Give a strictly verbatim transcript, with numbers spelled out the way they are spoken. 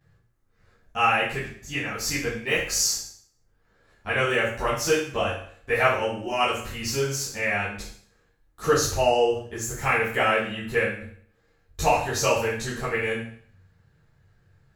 I could, you know, see the Knicks. I know they have Brunson, but they have a lot of pieces, and Chris Paul is the kind of guy that you can talk yourself into coming in.